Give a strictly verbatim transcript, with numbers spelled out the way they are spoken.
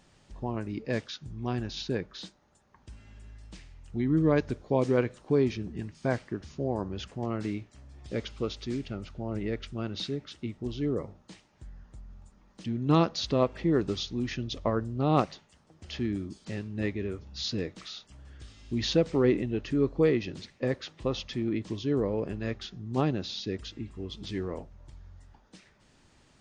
quantity x minus six. We rewrite the quadratic equation in factored form as quantity x plus two times quantity x minus six equals zero. Do not stop here. The solutions are not two and negative six. We separate into two equations, x plus two equals zero and x minus six equals zero.